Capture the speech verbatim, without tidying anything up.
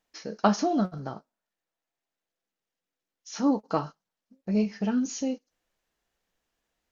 すあ、そうなんだ。そうか。え、フランス